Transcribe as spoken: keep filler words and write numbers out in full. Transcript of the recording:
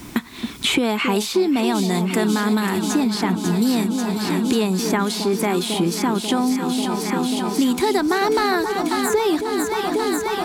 却还是没有能跟妈妈见上一面，便消失在学校中。里特的妈妈最